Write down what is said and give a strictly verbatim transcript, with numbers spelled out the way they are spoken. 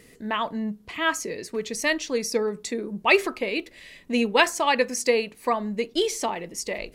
mountain passes, which essentially served to bifurcate the west side of the state from the east side of the state.